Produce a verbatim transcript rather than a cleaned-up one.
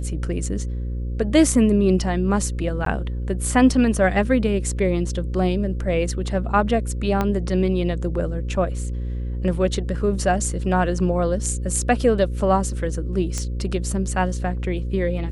he pleases. But this, in the meantime, must be allowed, that sentiments are every day experienced of blame and praise which have objects beyond the dominion of the will or choice, and of which it behooves us, if not as moralists, as speculative philosophers at least, to give some satisfactory theory and